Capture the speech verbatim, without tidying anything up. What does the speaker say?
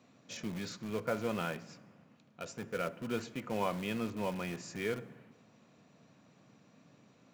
chuviscos ocasionais. As temperaturas ficam amenas no amanhecer